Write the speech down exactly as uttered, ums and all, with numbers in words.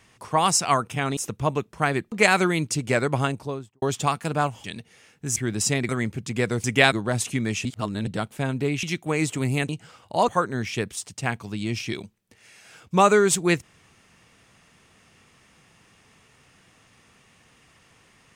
across our county. It's the public-private gathering together behind closed doors, talking about this is through the Sandy Gathering put together together rescue mission held in a Duck Foundation. Strategic ways to enhance all partnerships to tackle the issue. Mothers with